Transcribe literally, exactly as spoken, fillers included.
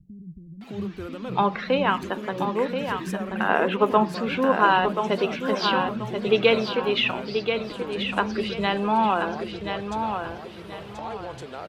Ancré à un certain niveau. Euh, je repense toujours à cette expression, cette l'égalité des chances, l'égalité des chances, parce que finalement, euh, finalement. Euh,